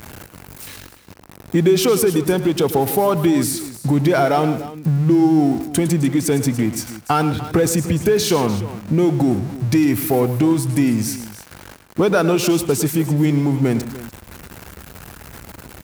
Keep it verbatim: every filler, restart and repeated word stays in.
e dey show say the temperature for four days go dey around low twenty degrees centigrade, and precipitation no go dey for those days. Weather no show specific wind movement